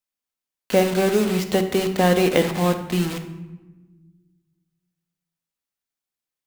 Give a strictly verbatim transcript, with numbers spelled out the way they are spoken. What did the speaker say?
Kangaroo, Mister Teh Tarik and Horti.